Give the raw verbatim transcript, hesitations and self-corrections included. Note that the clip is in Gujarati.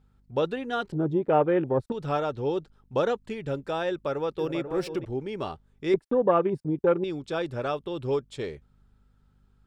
બદ્રીનાથ નજીક આવેલ વસુધારા ધોધ બરફથી ઢંકાયેલ પર્વતોની પૃષ્ઠભૂમિમાં એકસો બાવીસ મીટરની ઊંચાઈ ધરાવતો ધોધ છે.